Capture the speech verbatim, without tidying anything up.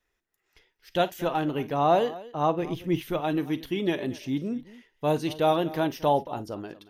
Statt für ein Regal habe ich mich für eine Vitrine entschieden, weil sich darin kein Staub ansammelt.